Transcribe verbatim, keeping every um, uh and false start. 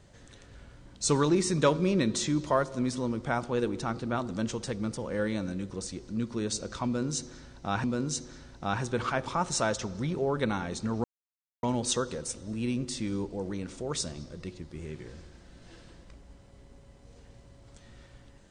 So releasing dopamine in two parts of the mesolimbic pathway that we talked about, the ventral tegmental area and the nucleus, nucleus accumbens, uh, uh, has been hypothesized to reorganize neuronal circuits leading to or reinforcing addictive behavior.